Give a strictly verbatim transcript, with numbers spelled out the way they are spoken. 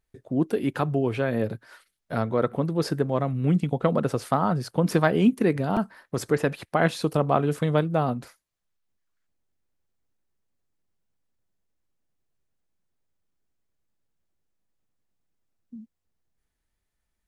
executa e acabou, já era. Agora, quando você demora muito em qualquer uma dessas fases, quando você vai entregar, você percebe que parte do seu trabalho já foi invalidado.